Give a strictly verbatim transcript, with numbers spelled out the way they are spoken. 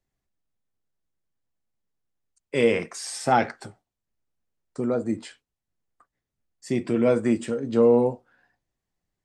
Exacto, tú lo has dicho. Sí, tú lo has dicho. Yo